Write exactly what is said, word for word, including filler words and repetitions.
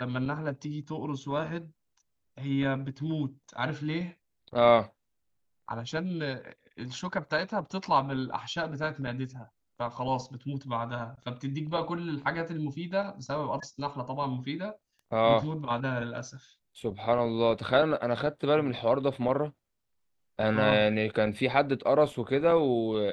لما النحلة بتيجي تقرص واحد هي بتموت، عارف ليه؟ اه. علشان الشوكة بتاعتها بتطلع من الأحشاء بتاعت معدتها، فخلاص بتموت بعدها، فبتديك بقى كل الحاجات المفيدة بسبب قرص النحلة طبعا مفيدة، اه. وبتموت بعدها للأسف. سبحان الله، تخيل انا أنا خدت بالي من الحوار ده في مره. انا اه. يعني كان في حد اتقرص وكده،